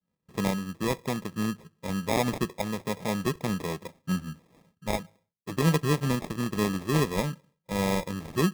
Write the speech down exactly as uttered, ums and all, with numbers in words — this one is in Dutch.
geanalyseerd komt of niet, en waarom is dit anders dan gewoon Bitcoin data. Mm-hmm. Maar ik denk dat heel veel mensen niet realiseren, uh, een zeker